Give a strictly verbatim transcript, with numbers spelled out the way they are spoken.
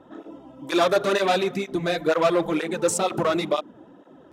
विलादत होने वाली थी, तो मैं घर वालों को लेके दस साल पुरानी बात